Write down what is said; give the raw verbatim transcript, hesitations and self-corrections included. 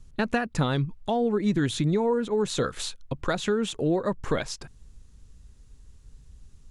At that time, all were either seigneurs or serfs, oppressors or oppressed.